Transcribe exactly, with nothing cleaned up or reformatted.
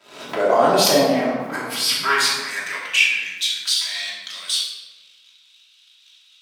But I understand you. We've recently had the opportunity to expand those